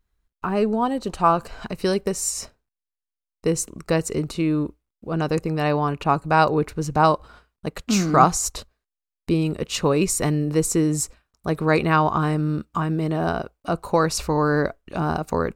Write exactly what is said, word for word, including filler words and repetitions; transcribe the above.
I wanted to talk, I feel like this this gets into another thing that I want to talk about, which was about like mm. trust being a choice. And this is like right now I'm I'm in a, a course for uh for